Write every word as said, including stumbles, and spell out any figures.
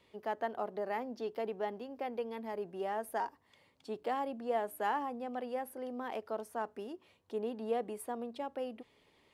peningkatan orderan jika dibandingkan dengan hari biasa. Jika hari biasa hanya merias lima ekor sapi, kini dia bisa mencapai